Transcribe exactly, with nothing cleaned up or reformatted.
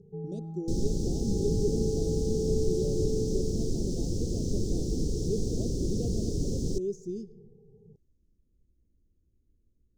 ਮੈਂ ਕੋਰੀਅਰ ਦਾ ਮੇਲ ਵਿਲਨ ਵਾਪਸੀ ਪ੍ਰਕਿਰਿਆ ਲਈ ਤੁਹਾਡਾ ਧੰਨਵਾਦ ਵੀ ਕਰ ਸਕਦਾ। ਇਹ ਬਹੁਤ ਸੁਵਿਧਾਜਨਕ ਅਤੇ ਤੇਜ਼ ਸੀ।